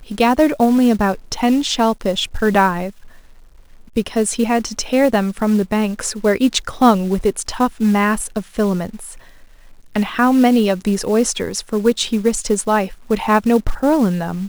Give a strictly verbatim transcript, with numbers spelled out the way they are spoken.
He gathered only about ten shellfish per dive, because he had to tear them from the banks where each clung with its tough mass of filaments. And how many of these oysters, for which he risked his life, would have no pearl in them?